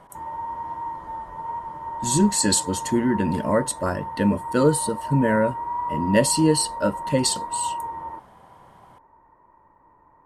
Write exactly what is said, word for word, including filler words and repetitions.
Zeuxis was tutored in the arts by Demophilus of Himera and Cnesius of Thasos.